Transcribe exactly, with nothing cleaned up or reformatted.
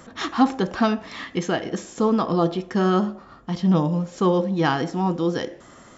half the time it's like so not logical I don't know so ya it's one of those that